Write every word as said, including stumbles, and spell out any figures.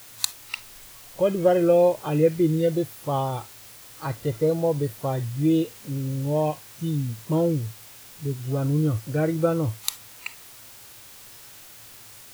Côte d'Ivoire lo ali beni be fa atete mo be fa due ngo ti pon be guanunyo garibano